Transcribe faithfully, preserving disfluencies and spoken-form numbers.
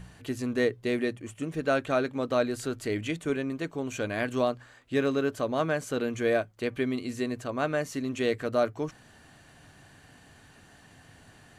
Merkezinde Devlet Üstün Fedakarlık Madalyası tevcih töreninde konuşan Erdoğan, yaraları tamamen sarıncaya, depremin izlerini tamamen silinceye kadar koş